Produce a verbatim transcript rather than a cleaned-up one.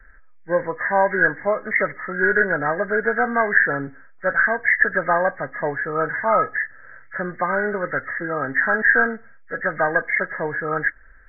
will recall the importance of creating an elevated emotion that helps to develop a coherent heart, combined with a clear intention that develops a coherent